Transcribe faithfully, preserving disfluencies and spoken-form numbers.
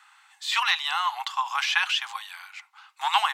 Sur les liens entre recherche et voyage. Mon nom est